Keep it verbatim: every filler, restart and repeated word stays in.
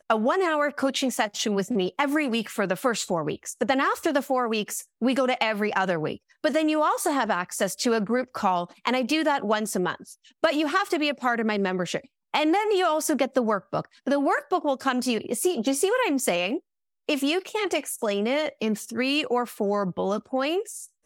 a one hour coaching session with me every week for the first four weeks. But then after the four weeks, we go to every other week. But then you also have access to a group call, and I do that once a month. But you have to be a part of my membership. And then you also get the workbook. The workbook will come to you. See, do you see what I'm saying? If you can't explain it in three or four bullet points,